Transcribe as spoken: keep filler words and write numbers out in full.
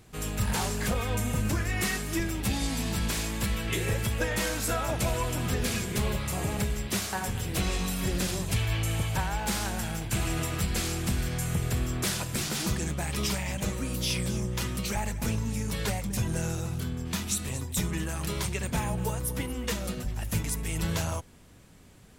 I'll come with you if there's a hole in your heart I can fill. I'll do it. I've been looking about trying to reach you, try to bring you back to love. You spent too long thinking about what's been done. I think it's been long.